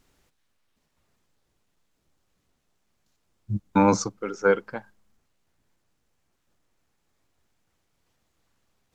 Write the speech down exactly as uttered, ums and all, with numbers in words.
No, súper cerca.